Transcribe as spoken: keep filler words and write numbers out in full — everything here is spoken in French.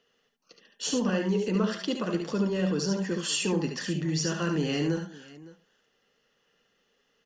Son règne est marqué par les premières incursions des tribus araméennes.